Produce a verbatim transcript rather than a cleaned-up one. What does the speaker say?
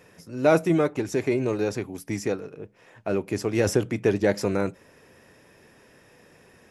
Lástima que el C G I no le hace justicia a, a lo que solía hacer Peter Jackson antes.